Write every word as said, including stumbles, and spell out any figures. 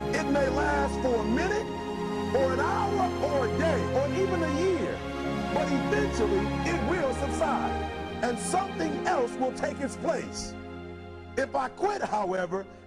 It may last for a minute, or an hour, or a day, or even a year, but eventually it will subside, and something else will take its place. If I quit, however,